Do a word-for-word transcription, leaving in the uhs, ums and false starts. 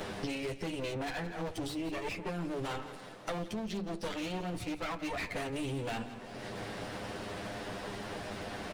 كليتين معا أو تزيل إحداهما أو توجب تغييرا في بعض أحكامهما.